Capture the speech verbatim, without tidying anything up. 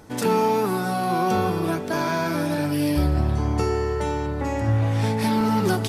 Todo va para bien. El mundo